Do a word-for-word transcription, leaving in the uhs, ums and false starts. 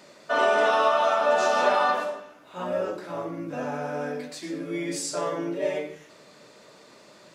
I'll come back to you someday.